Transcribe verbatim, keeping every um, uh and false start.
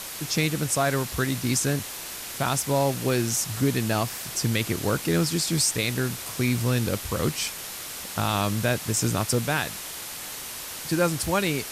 The changeup and slider were pretty decent. Fastball was good enough to make it work, and it was just your standard Cleveland approach. Um, that this is not so bad. twenty twenty,